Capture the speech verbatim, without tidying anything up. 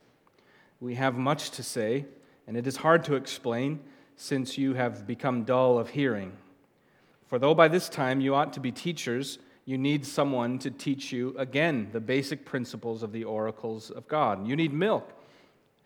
We have much to say, and it is hard to explain, since you have become dull of hearing. For though by this time you ought to be teachers, you need someone to teach you again the basic principles of the oracles of God. You need milk